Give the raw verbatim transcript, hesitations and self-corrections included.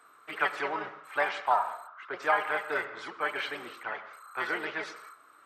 Indikation Flashpower. Spezialkräfte, Supergeschwindigkeit. Persönliches